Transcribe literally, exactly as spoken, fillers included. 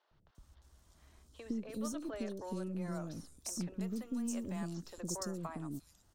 He was able to play at Roland Garros and convincingly advanced to the quarterfinals.